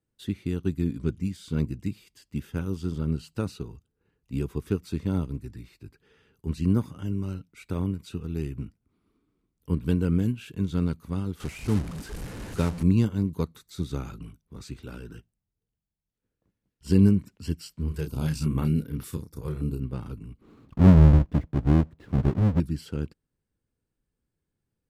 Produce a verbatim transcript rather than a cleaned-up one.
Zigjährige überdies sein Gedicht, die Verse seines Tasso, die er vor vierzig Jahren gedichtet, um sie noch einmal staunend zu erleben. Und wenn der Mensch in seiner Qual verstummt, gab mir ein Gott zu sagen, was ich leide. Sinnend sitzt nun der greise Mann im fortrollenden Wagen, unmutig bewegt von der Ungewissheit,